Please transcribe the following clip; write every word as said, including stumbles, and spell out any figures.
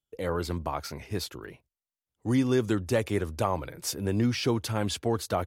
eras in boxing history. Relive their decade of dominance in the new Showtime Sports documentary